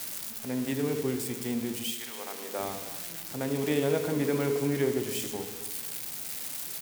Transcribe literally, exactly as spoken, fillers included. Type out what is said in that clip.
하나님 믿음을 보일 수 있게 인도해 주시기를 원합니다. 하나님 우리의 연약한 믿음을 긍휼히 여겨주시고